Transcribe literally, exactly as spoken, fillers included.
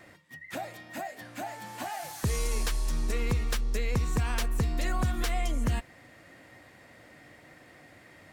Hey, hey, hey, hey! Ты, ты, ты зацепила меня.